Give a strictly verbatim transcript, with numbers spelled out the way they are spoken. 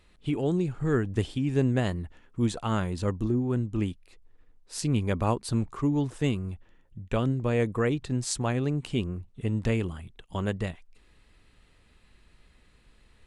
he only heard the heathen men, whose eyes are blue and bleak, singing about some cruel thing done by a great and smiling king in daylight on a deck.